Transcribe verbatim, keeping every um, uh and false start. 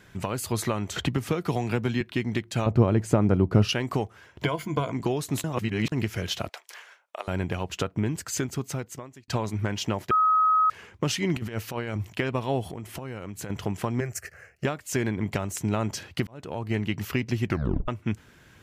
In Weißrussland. Die Bevölkerung rebelliert gegen Diktator Alexander Lukaschenko, der offenbar im großen Videospielen gefälscht hat. Allein in der Hauptstadt Minsk sind zurzeit zwanzigtausend Menschen auf der Maschinengewehrfeuer, gelber Rauch und Feuer im Zentrum von Minsk, Jagdszenen im ganzen Land, Gewaltorgien gegen friedliche Demonstranten.